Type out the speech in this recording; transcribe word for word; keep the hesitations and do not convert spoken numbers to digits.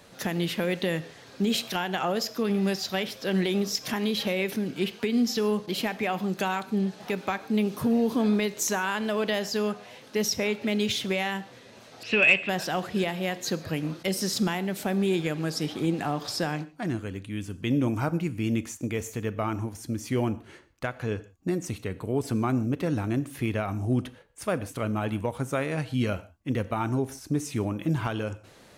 Kann ich heute nicht geradeaus gucken, ich muss rechts und links, kann ich helfen. Ich bin so, ich habe ja auch einen Garten, gebackenen Kuchen mit Sahne oder so. Das fällt mir nicht schwer, so etwas auch hierher zu bringen. Es ist meine Familie, muss ich Ihnen auch sagen. Eine religiöse Bindung haben die wenigsten Gäste der Bahnhofsmission. Dackel nennt sich der große Mann mit der langen Feder am Hut. Zwei bis dreimal die Woche sei er hier, in der Bahnhofsmission in Halle.